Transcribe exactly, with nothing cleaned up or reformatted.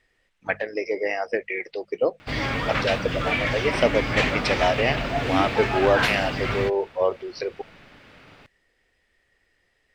Mutton लेके गए यहाँ से डेढ़ दो किलो। अब जाके बनाना था, ये सब अपनी अपनी चला रहे हैं। वहाँ पे बुआ के यहाँ से जो और दूसरे